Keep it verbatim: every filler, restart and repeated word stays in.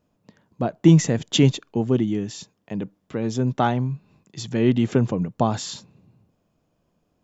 But things have changed over the years, and the present time is very different from the past.